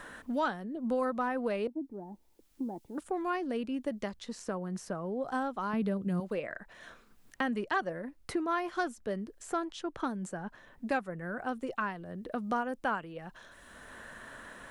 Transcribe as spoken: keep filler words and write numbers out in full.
One bore by way of address letter for my lady the Duchess so-and-so of I don't know where, and the other to my husband Sancho Panza, governor of the island of Barataria.